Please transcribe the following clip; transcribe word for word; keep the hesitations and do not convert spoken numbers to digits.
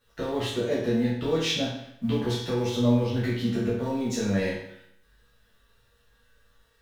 того, что это не точно, допуск того, что нам нужны какие-то дополнительные